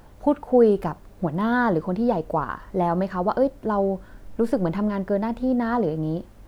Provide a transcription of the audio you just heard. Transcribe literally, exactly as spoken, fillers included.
พูดคุยกับหัวหน้าหรือคนที่ใหญ่กว่าแล้วไหมคะว่าเอ้ยเรารู้สึกเหมือนทำงานเกินหน้าที่นะหรืออย่างนี้